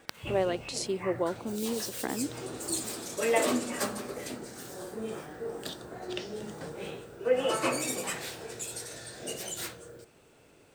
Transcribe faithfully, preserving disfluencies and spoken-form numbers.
Would I like to see her welcome me as a friend?